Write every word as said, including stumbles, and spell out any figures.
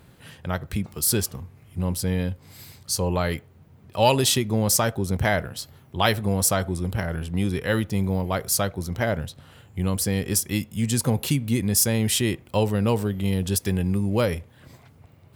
and I could peep a system. You know what I'm saying? So like all this shit going cycles and patterns. Life going cycles and patterns. Music, everything going like cycles and patterns. You know what I'm saying? It's it, you just gonna keep getting the same shit over and over again, just in a new way.